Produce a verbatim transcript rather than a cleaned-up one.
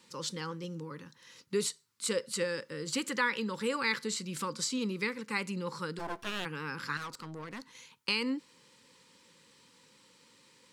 het al snel een ding worden. Dus ze, ze uh, zitten daarin nog heel erg tussen die fantasie en die werkelijkheid die nog uh, door elkaar uh, gehaald kan worden. En